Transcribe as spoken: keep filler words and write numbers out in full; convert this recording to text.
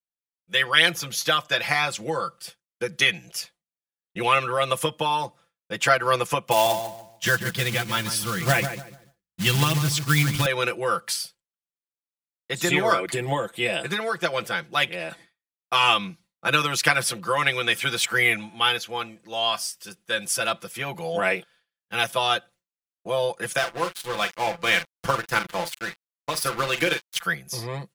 They ran some stuff that has worked that didn't. You want them to run the football? They tried to run the football. Jerick McKinnon got minus three. Right. You love the screenplay when it works. It didn't Zero. work. It didn't work, yeah. It didn't work that one time. Like, yeah. um, I know there was kind of some groaning when they threw the screen and minus one loss to then set up the field goal. Right. And I thought, well, if that works, we're like, oh, man, perfect time to call screen. Plus, they're really good at screens. Mm-hmm.